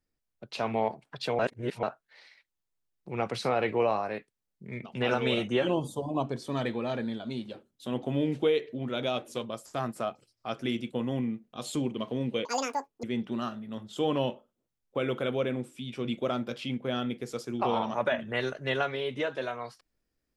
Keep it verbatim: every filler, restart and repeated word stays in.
Facciamo, facciamo una persona regolare, m- No, nella allora, io media. non sono una persona regolare nella media, sono comunque un ragazzo abbastanza atletico, non assurdo, ma comunque di ventuno anni, non sono quello che lavora in ufficio di quarantacinque anni che sta seduto dalla No, vabbè, mattina. nel- nella media della nostra